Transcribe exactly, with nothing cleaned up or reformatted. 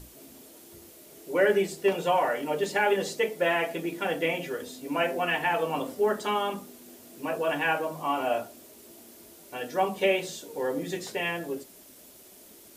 where these things are. You know, just having a stick bag can be kind of dangerous. You might want to have them on a floor tom. You might want to have them on a, on a drum case or a music stand with